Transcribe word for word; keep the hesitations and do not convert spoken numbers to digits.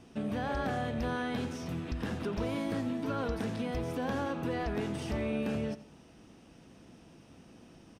The night, the wind blows against the barren trees.